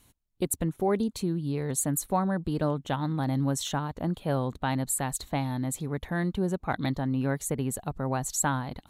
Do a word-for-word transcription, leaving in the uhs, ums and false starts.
It's been forty-two years since former Beatle John Lennon was shot and killed by an obsessed fan as he returned to his apartment on New York City's Upper West Side